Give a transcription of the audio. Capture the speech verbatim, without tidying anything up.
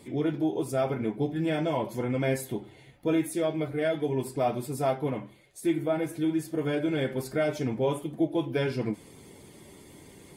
uredbu o zabrani okupljanja na otvorenom mestu. Policija odmah reagovala u skladu sa zakonom. Svih dvanaest ljudi sprovedeno je po skraćenom postupku kod dežurnog